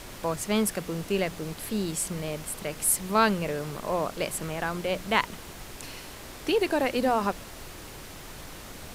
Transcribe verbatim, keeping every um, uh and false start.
på svenska punkt yle punkt fi snedstreck svangrum och läsa mer om det där. Tidigare idag har